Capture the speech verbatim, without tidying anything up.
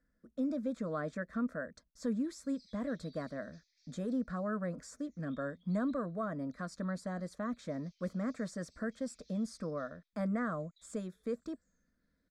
Individualize your comfort so you sleep better together. J D Power ranks Sleep Number number one in customer satisfaction with mattresses purchased in-store. And now, save fifty percent